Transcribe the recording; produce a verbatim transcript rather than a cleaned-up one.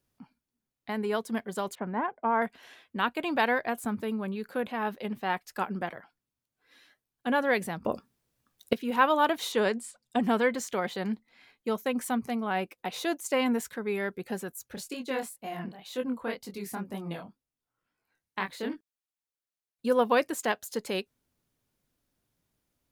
And the ultimate results from that are not getting better at something when you could have, in fact, gotten better. Another example. If you have a lot of shoulds, another distortion, you'll think something like, I should stay in this career because it's prestigious and I shouldn't quit to do something new. Action. You'll avoid the steps to take